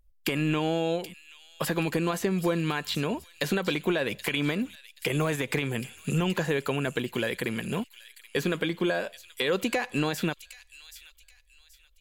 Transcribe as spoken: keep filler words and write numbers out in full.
que no... O sea, como que no hacen buen match, ¿no? Es una película de crimen que no es de crimen. Nunca se ve como una película de crimen, ¿no? Es una película erótica, no es una